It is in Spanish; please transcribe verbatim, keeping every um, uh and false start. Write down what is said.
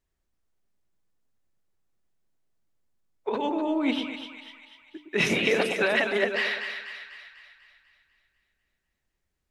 Uy, sí, Australia.